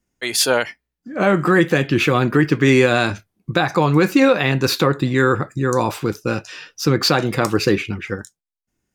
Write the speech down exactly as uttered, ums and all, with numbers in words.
you, sir? Oh, great. Thank you, Sean. Great to be uh, back on with you and to start the year, year off with uh, some exciting conversation, I'm sure.